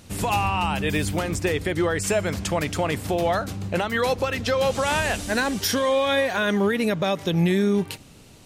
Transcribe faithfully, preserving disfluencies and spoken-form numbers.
F O D. It is Wednesday, February seventh, twenty twenty-four, and I'm your old buddy Joe O'Brien. And I'm Troy. I'm reading about the new